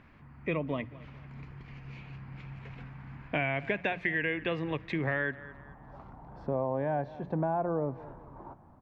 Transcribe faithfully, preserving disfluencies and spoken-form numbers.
it'll blink. Uh, I've got that figured out. Doesn't look too hard. So yeah, it's just a matter of